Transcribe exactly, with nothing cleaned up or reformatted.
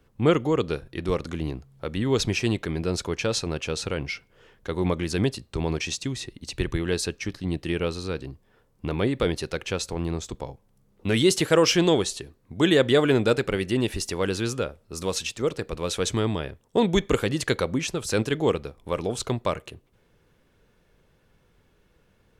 Мэр города, Эдуард Глинин, объявил о смещении комендантского часа на час раньше. Как вы могли заметить, туман участился и теперь появляется чуть ли не три раза за день. На моей памяти так часто он не наступал. Но есть и хорошие новости. Были объявлены даты проведения фестиваля «Звезда» с двадцать четвёртого по двадцать восьмое мая. Он будет проходить, как обычно, в центре города, в Орловском парке.